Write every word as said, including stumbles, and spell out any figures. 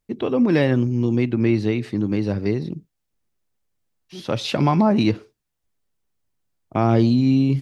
E toda mulher, né, no no meio do mês aí, fim do mês às vezes, só se chamar Maria. Aí